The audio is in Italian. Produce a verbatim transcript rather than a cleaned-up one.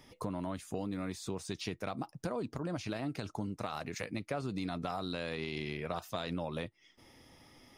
no, i fondi, le risorse eccetera, ma però il problema ce l'hai anche al contrario, cioè nel caso di Nadal e Rafa e Nole